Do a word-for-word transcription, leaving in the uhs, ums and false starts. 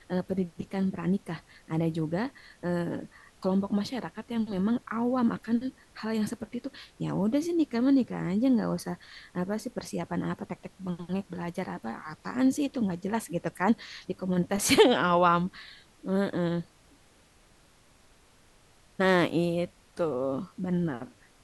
eh, pendidikan pranikah. Ada juga eh, kelompok masyarakat yang memang awam akan hal yang seperti itu. Ya udah sih nikah mah nikah aja, nggak usah apa sih persiapan apa tek-tek bengek belajar apa apaan sih itu nggak jelas gitu kan di komunitas yang awam. Heeh. Nah itu benar.